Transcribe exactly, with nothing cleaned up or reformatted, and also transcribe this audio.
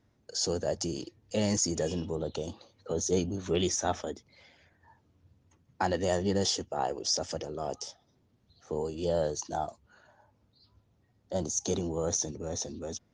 so that the A N C doesn't rule again, because they, we've really suffered. Under their leadership, I we've suffered a lot for years now. And it's getting worse and worse and worse.